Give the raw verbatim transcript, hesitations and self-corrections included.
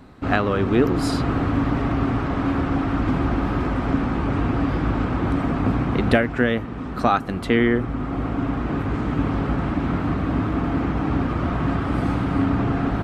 Alloy wheels. A dark grey cloth interior.